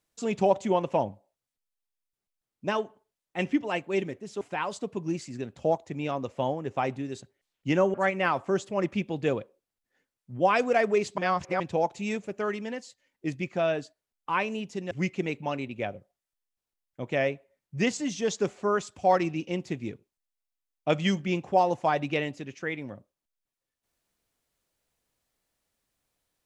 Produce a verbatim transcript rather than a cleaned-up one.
personally talk to you on the phone. Now, and people are like, wait a minute, this so Fausto Puglisi is going to talk to me on the phone if I do this. You know, right now, first twenty people do it. Why would I waste my time and talk to you for thirty minutes? Is because I need to know if we can make money together. Okay? This is just the first part of the interview of you being qualified to get into the trading room.